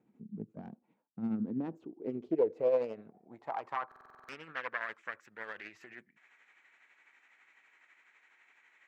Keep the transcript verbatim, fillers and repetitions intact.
with that. Um, and that's in ketotarian, we t- I talk gaining metabolic flexibility. So